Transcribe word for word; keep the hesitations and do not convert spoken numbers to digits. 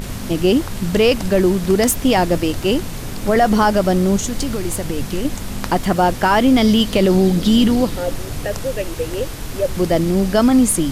ನನಗೆ ಬ್ರೇಕ್ಗಳು ದುರಸ್ತಿಯಾಗಬೇಕೇ, ಒಳಭಾಗವನ್ನು ಶುಚಿಗೊಳಿಸಬೇಕೇ ಅಥವಾ ಕಾರಿನಲ್ಲಿ ಕೆಲವು ಗೀರು ಹಾಗೂ ತಗ್ಗುಗಳಿವೆಯೇ ಎಂಬುದನ್ನು ಗಮನಿಸಿ.